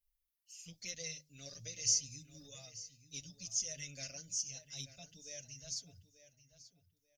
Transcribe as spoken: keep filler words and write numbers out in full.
Zuk ere norbere zigilua edukitzearen garrantzia aipatu behar didazu?